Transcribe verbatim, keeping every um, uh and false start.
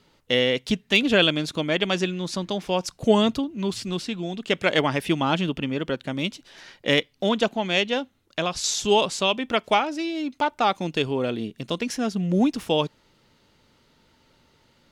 é, que tem já elementos de comédia, mas eles não são tão fortes quanto no, no segundo, que é, pra, é uma refilmagem do primeiro praticamente, é, onde a comédia ela so, sobe para quase empatar com o terror ali. Então tem cenas muito fortes.